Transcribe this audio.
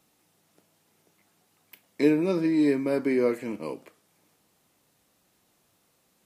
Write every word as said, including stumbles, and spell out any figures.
In another year maybe I can help.